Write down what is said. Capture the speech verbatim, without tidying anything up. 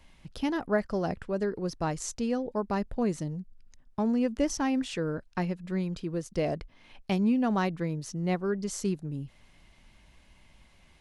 I cannot recollect whether it was by steel or by poison. Only of this I am sure, I have dreamed he was dead, and you know my dreams never deceive me.